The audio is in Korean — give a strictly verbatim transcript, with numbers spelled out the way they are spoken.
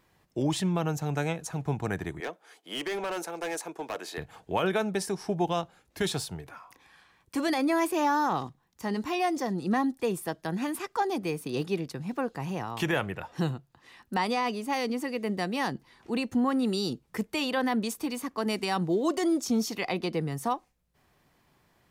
오십만 원 상당의 상품 보내드리고요. 이백만 원 상당의 상품 받으실 월간 베스트 후보가 되셨습니다. 두 분 안녕하세요. 저는 팔 년 전 이맘때 있었던 한 사건에 대해서 얘기를 좀 해볼까 해요. 기대합니다. 만약 이 사연이 소개된다면 우리 부모님이 그때 일어난 미스테리 사건에 대한 모든 진실을 알게 되면서